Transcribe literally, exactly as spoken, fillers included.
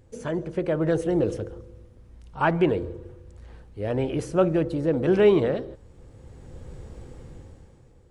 Scientific evidence नहीं मिल सका, आज भी नहीं। यानी इस वक्त जो चीज़ें मिल रही हैं